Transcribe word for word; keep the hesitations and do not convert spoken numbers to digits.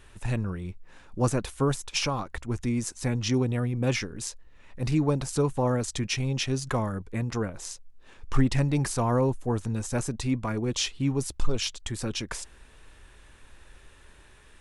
Henry was at first shocked with these sanguinary measures, and he went so far as to change his garb and dress, pretending sorrow for the necessity by which he was pushed to such extent.